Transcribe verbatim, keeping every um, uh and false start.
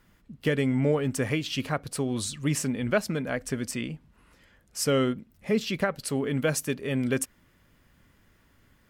getting more into H G Capital's recent investment activity. So H G Capital invested in Lit-